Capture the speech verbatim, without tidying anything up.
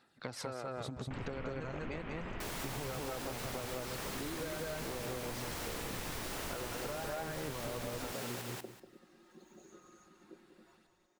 Casa, casa pues un poquito grande, grande bien, bien. Y jugamos para la escondida, jugamos a los trajes, jugamos a los